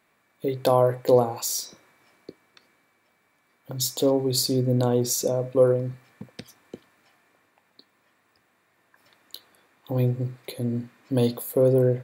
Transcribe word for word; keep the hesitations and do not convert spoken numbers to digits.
a dark glass. And still we see the nice uh, blurring. And we can make further